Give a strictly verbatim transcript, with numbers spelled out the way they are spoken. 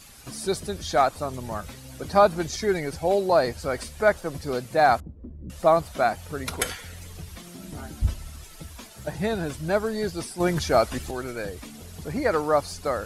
Consistent shots on the mark. But Todd's been shooting his whole life, so I expect him to adapt and bounce back pretty quick. A hen has never used a slingshot before today, so he had a rough start.